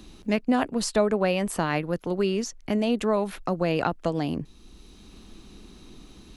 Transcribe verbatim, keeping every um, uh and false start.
McNutt was stowed away inside with Louise, and they drove away up the lane.